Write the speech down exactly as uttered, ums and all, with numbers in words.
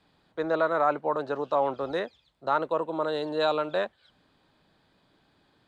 పిందెలనే రాలిపోవడం జరుగుతూ ఉంటుంది. దాని కొరకు మనం ఏం చేయాలంటే